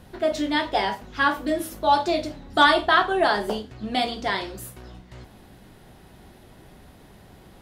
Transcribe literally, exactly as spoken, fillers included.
Katrina Kaif have been spotted by paparazzi many times.